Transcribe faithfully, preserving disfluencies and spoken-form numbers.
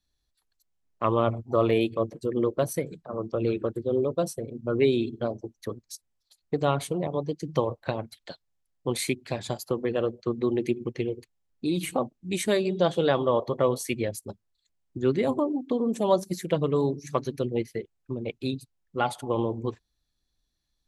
আমার দলে এই কতজন লোক আছে, আমার দলে এই কতজন লোক আছে, এইভাবেই রাজনীতি চলতেছে। কিন্তু আসলে আমাদের যে দরকার যেটা, যেমন শিক্ষা, স্বাস্থ্য, বেকারত্ব, দুর্নীতি প্রতিরোধ, এই সব বিষয়ে কিন্তু আসলে আমরা অতটাও সিরিয়াস না। যদিও এখন তরুণ সমাজ কিছুটা হলেও সচেতন হয়েছে, মানে এই লাস্ট গণ